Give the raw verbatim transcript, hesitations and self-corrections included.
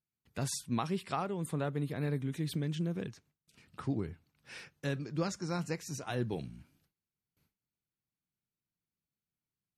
Das mache ich gerade und von daher bin ich einer der glücklichsten Menschen der Welt. Cool. Ähm, du hast gesagt, sechstes Album.